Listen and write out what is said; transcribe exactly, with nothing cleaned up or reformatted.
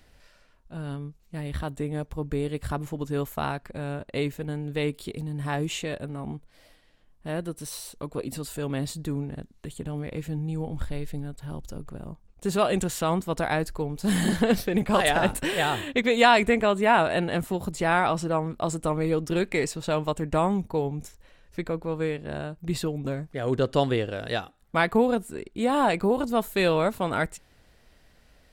Um, ja, je gaat dingen proberen. Ik ga bijvoorbeeld heel vaak uh, even een weekje in een huisje. En dan, hè, dat is ook wel iets wat veel mensen doen. Hè, dat je dan weer even een nieuwe omgeving, dat helpt ook wel. Het is wel interessant wat eruit komt, vind ik altijd. Ah, ja, ja. Ik, ja, ik denk altijd ja. En, en volgend jaar, als, er dan, als het dan weer heel druk is of zo, wat er dan komt, vind ik ook wel weer uh, bijzonder. Ja, hoe dat dan weer, uh, ja. Maar ik hoor het, ja, ik hoor het wel veel hoor, van artiesten.